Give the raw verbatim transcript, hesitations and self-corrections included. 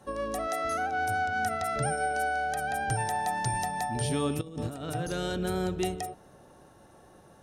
জলধারা নাবে